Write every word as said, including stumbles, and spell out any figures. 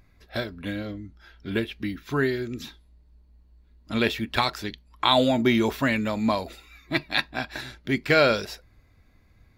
Have them, let's be friends. Unless you toxic, I don't want to be your friend no more. Because